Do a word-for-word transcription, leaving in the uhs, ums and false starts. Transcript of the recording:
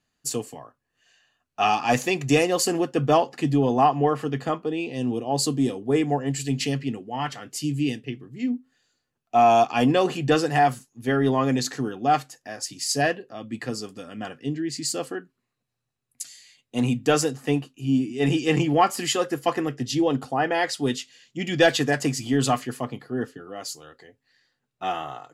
so far. Uh, I think Danielson with the belt could do a lot more for the company and would also be a way more interesting champion to watch on T V and pay-per-view. Uh, I know he doesn't have very long in his career left, as he said, uh, because of the amount of injuries he suffered. And he doesn't think he and he and he wants to do shit like the fucking like the G one Climax, which you do that shit, that takes years off your fucking career if you're a wrestler, okay? Uh,